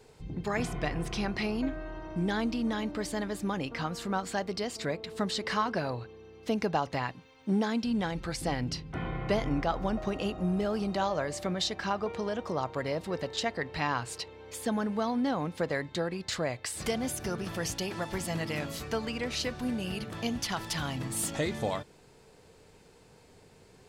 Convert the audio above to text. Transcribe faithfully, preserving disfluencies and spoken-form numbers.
Bryce Benton's campaign? ninety-nine percent of his money comes from outside the district, from Chicago. Think about that, ninety-nine percent. Benton got one point eight million dollars from a Chicago political operative with a checkered past. Someone well known for their dirty tricks. Dennis Scobie for state representative. The leadership we need in tough times. Paid for.